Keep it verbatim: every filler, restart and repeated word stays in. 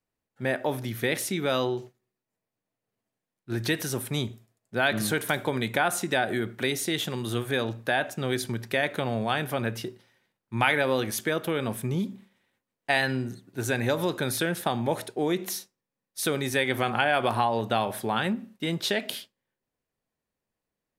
met of die versie wel legit is of niet. Dat is eigenlijk mm. een soort van communicatie dat je PlayStation om zoveel tijd nog eens moet kijken online van het ge- mag dat wel gespeeld worden of niet. En er zijn heel veel concerns van mocht ooit Sony zeggen van ah ja, we halen dat offline, die in check.